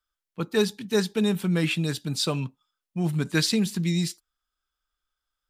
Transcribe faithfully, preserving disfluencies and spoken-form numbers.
But there's there's been information, there's been some movement. There seems to be these